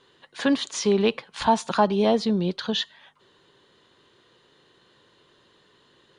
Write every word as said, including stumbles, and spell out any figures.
Fünfzählig, fast radiärsymmetrisch